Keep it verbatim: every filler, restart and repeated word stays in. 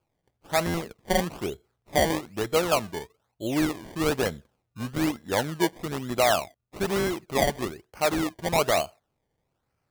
삼 위 프랑스, 사 위 네덜란드, 오 위 스웨덴, 육 위 영국 순입니다. 칠 위 브라질, 팔 위 캐나다.